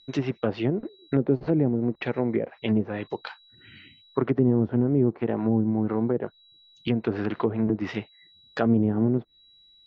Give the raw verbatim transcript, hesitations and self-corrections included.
anticipación, nosotros salíamos mucho a rumbear en esa época, porque teníamos un amigo que era muy, muy rumbero. Y entonces él coge y nos dice, caminámonos